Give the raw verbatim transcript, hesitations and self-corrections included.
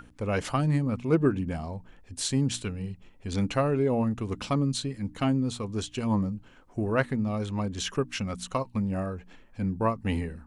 That I find him at liberty now, it seems to me, is entirely owing to the clemency and kindness of this gentleman who recognized my description at Scotland Yard and brought me here.